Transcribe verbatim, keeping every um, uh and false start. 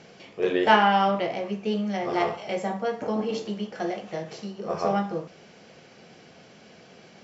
the tile the everything like like example go H_D_B collect the key also want to